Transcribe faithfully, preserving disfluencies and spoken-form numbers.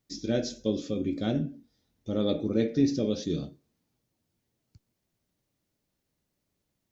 subministrats pel fabricant per a la correcta instal·lació.